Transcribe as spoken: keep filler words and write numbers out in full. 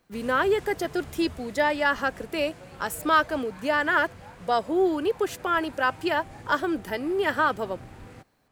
विनायकचतुर्थीपूजायाः कृते अस्माकम् उद्यानात् बहूनि पुष्पाणि प्राप्य अहं धन्यः अभवम्।